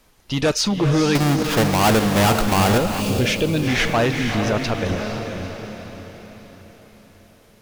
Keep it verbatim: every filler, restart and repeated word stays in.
Die dazugehörigen formalen Merkmale bestimmen die Spalten dieser Tabelle.